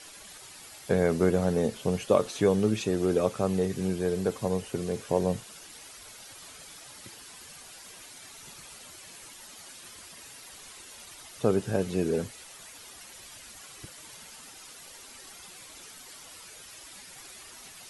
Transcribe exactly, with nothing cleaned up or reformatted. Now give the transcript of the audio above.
Ee, böyle hani sonuçta aksiyonlu bir şey, böyle akan nehrin üzerinde kano sürmek falan. Tabii tercih ederim.